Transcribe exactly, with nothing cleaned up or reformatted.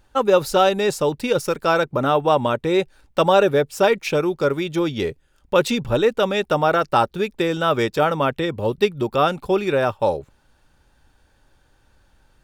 આ વ્યવસાયને સૌથી અસરકારક બનાવવા માટે, તમારે વેબસાઇટ શરૂ કરવી જોઈએ, પછી ભલે તમે તમારા તાત્ત્વિક તેલના વેચાણ માટે ભૌતિક દુકાન ખોલી રહ્યા હોવ.